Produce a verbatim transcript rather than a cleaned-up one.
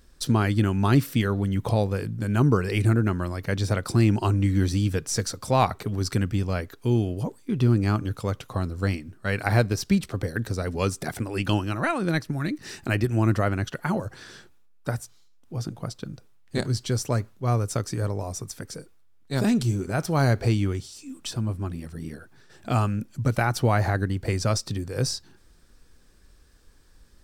It's my, you know, my fear when you call the, the number, the eight hundred number, like I just had a claim on New Year's Eve at six o'clock. It was going to be like, oh, what were you doing out in your collector car in the rain, right? I had the speech prepared because I was definitely going on a rally the next morning and I didn't want to drive an extra hour. That wasn't questioned. Yeah. It was just like, wow, that sucks. You had a loss. Let's fix it. Yeah. Thank you. That's why I pay you a huge sum of money every year. Um, but that's why Hagerty pays us to do this.